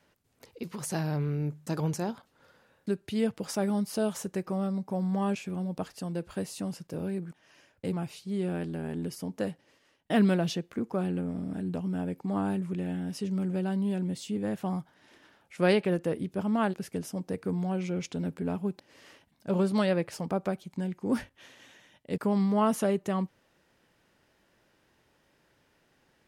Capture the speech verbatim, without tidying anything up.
Et pour sa, ta grande sœur ? Le pire pour sa grande sœur, c'était quand même quand moi, je suis vraiment partie en dépression, c'était horrible. Et ma fille, elle, elle le sentait. Elle me lâchait plus, quoi. Elle, elle dormait avec moi, elle voulait, si je me levais la nuit, elle me suivait. Enfin, je voyais qu'elle était hyper mal parce qu'elle sentait que moi, je, je tenais plus la route. Heureusement, il y avait que son papa qui tenait le coup. Et quand moi, ça a été un